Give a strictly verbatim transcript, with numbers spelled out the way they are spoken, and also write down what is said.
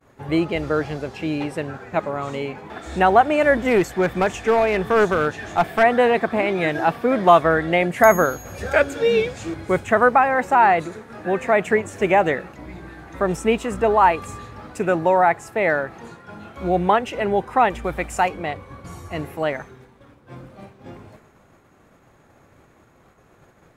vegan versions of cheese and pepperoni. Now let me introduce, with much joy and fervor, a friend and a companion, a food lover named Trevor. That's me! With Trevor by our side, we'll try treats together. From Sneetch's Delights to the Lorax Fare, we'll munch and we'll crunch with excitement and flair.